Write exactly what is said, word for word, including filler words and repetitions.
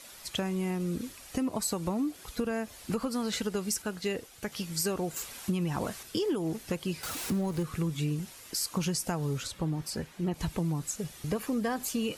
tym osobom, które wychodzą ze środowiska, gdzie takich wzorów nie miały. Ilu takich młodych ludzi skorzystało już z pomocy, metapomocy? Do fundacji